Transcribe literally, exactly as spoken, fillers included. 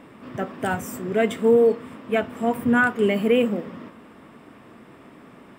तपता सूरज हो या खौफनाक लहरें हो,